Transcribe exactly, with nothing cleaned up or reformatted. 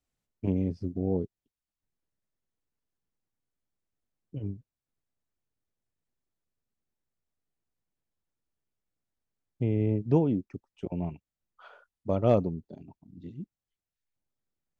えー、すごい。うん。えー、どういう曲調なの？バラードみたいな感じ？